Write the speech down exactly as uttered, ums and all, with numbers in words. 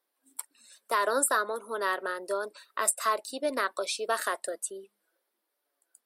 در آن زمان هنرمندان از ترکیب نقاشی و خطاطی